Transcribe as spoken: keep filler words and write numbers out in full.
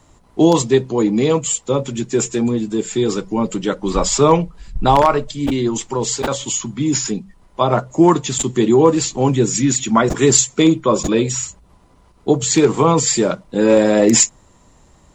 os depoimentos, tanto de testemunha de defesa quanto de acusação, na hora que os processos subissem para cortes superiores, onde existe mais respeito às leis, observância é,